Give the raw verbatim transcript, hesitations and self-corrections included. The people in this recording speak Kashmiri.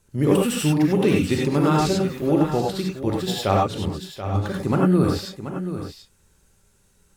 مےٚ اوس نہٕ سوٗنٛچمُتٕے زِ تمن آسن پوٗرٕ فوکسٕکۍ پُرزٕ سٹاکس منٛز، مگر تمن ٲسۍ